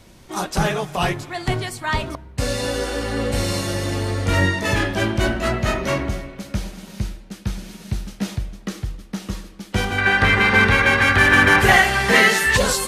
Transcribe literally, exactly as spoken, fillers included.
A title fight. Religious right.